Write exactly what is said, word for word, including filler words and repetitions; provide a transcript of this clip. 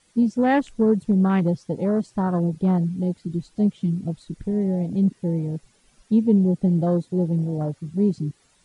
These last words remind us that Aristotle again makes a distinction of superior and inferior, even within those living the life of reason.